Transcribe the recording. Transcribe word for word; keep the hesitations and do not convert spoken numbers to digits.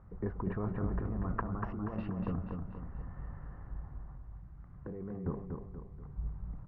Escucho bastante que se llama Kamasi Washington. Tremendo.